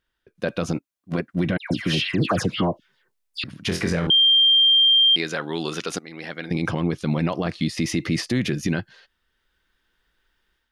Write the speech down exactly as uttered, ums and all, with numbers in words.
that doesn't, we, we don't give a shit. Like it's not just because our is our rulers, it doesn't mean we have anything in common with them. We're not like you C C P stooges, you know?